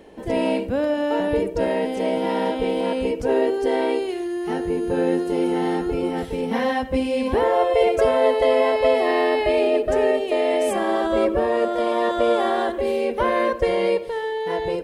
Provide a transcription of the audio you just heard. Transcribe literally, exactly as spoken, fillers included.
Birthday, birthday, happy, happy birthday. Happy birthday, happy, happy, happy birthday, happy, happy birthday. Happy birthday, happy, happy birthday.